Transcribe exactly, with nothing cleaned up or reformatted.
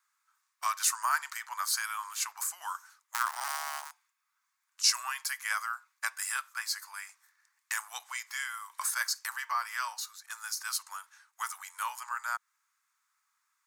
Uh, just reminding people, and I've said it on the show before, we're all joined together at the hip, basically, and what we do affects everybody else who's in this discipline, whether we know them or not.